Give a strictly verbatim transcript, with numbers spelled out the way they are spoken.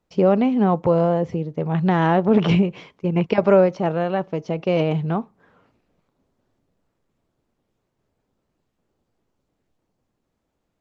Acciones, no puedo decirte más nada porque tienes que aprovechar la fecha que es, ¿no?